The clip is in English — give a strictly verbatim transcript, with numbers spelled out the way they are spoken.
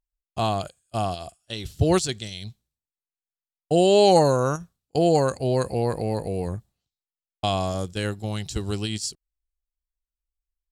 uh, uh, a Forza game, or or or or or or uh, they're going to release